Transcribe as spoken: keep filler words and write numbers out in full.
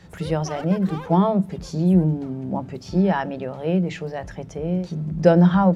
Plusieurs années, de points petits ou moins petits à améliorer, des choses à traiter, qui donnera